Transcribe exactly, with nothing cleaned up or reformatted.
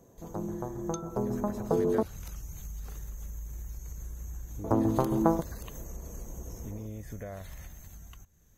Sampai satu meter. Ini sudah